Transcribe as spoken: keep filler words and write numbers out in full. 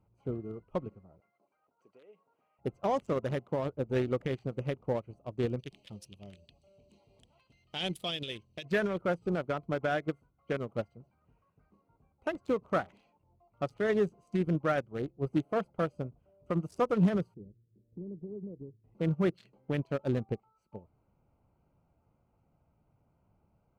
through the Republic of Ireland. Today, it's also the, headquarter, the location of the headquarters of the Olympic Council of Ireland. And finally, a general question. I've gone to my bag of general questions. Thanks to a crash, Australia's Stephen Bradbury was the first person from the Southern Hemisphere to win a gold medal in which Winter Olympic sport?